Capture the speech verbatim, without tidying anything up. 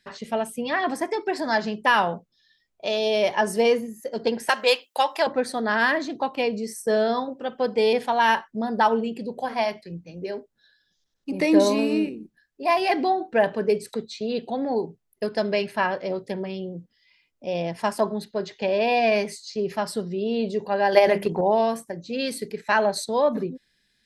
Te fala assim, ah, você tem um personagem tal? É, às vezes eu tenho que saber qual que é o personagem, qual que é a edição, para poder falar, mandar o link do correto, entendeu? Então, Entendi. e aí é bom para poder discutir, como eu também fa eu também é, faço alguns podcasts, faço vídeo com a galera que gosta disso, que fala sobre.